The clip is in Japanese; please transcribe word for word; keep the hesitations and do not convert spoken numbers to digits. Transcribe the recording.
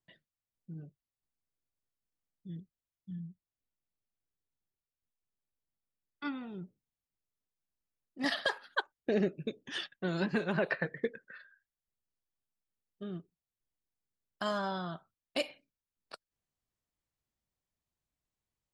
うん、うん、うん。うん。うん、わかる。うん。ああ、え、